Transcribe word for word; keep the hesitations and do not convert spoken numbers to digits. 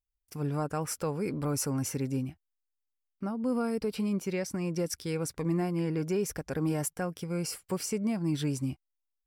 Льва Толстого и бросил на середине. Но бывают очень интересные детские воспоминания людей, с которыми я сталкиваюсь в повседневной жизни.